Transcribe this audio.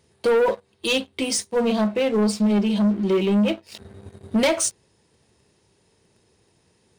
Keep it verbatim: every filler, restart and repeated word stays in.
तो एक टीस्पून यहाँ पे रोजमेरी हम ले लेंगे। नेक्स्ट